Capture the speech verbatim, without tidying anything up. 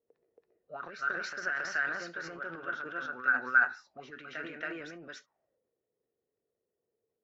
La resta de façanes presenten obertures rectangulars, majoritàriament